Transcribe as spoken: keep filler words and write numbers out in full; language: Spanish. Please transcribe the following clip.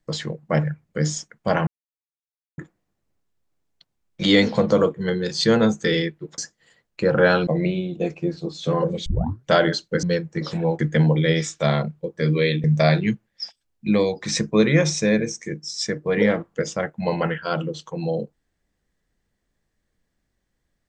Socio, bueno, pues para... Y en cuanto a lo que me mencionas de tu, pues, que real familia, que esos son los comentarios, pues mente como que te molestan o te duelen daño, lo que se podría hacer es que se podría empezar como a manejarlos como